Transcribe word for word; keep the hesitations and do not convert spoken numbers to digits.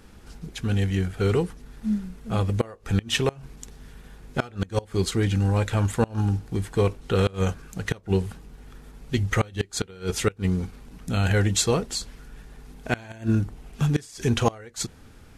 which many of you have heard of, mm. uh, the Burrup Peninsula. Out in the Goldfields region where I come from, we've got uh, a couple of big projects that are threatening uh, heritage sites, and this entire exercise